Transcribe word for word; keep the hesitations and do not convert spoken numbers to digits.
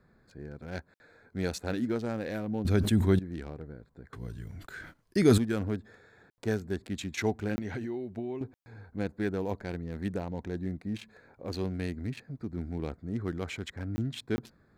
célre. Mi aztán igazán elmondhatjuk, hogy viharvertek vagyunk. Igaz ugyan, hogy kezd egy kicsit sok lenni a jóból, mert például akármilyen vidámak legyünk is, azon még mi sem tudunk mulatni, hogy lassacskán nincs több